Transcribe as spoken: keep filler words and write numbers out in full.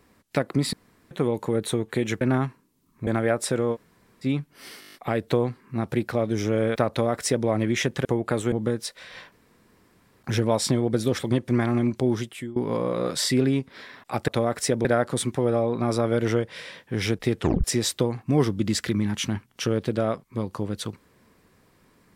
Tak myslím, že je to veľkou vecou, keďže žena je na viacero vecí. Aj to napríklad, že táto akcia bola nevyšetrená, poukazuje vôbec, že vlastne vôbec došlo k neprimeranému použitiu e, síly. A táto akcia bola, ako som povedal na záver, že, že tieto akcie sto môžu byť diskriminačné, čo je teda veľkou vecou.